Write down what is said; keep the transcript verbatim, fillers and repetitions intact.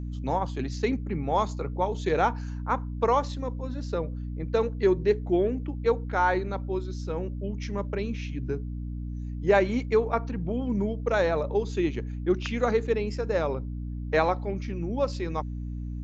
nosso, ele sempre mostra qual será a próxima posição. Então, eu deconto, eu caio na posição última preenchida. E aí, eu atribuo o null para ela, ou seja, eu tiro a referência dela. Ela continua sendo a